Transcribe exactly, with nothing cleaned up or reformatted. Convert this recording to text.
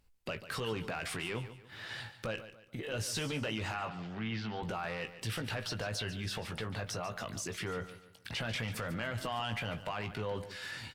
like clearly bad for you. But assuming that you have reasonable diet, different types of diets are useful for different types of outcomes. If you're trying to train for a marathon, trying to bodybuild,